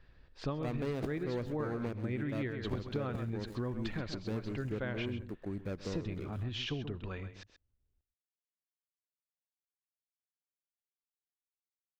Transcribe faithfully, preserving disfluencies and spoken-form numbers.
Some of his greatest work in later years was done in this grotesque Western fashion, sitting on his shoulder blades.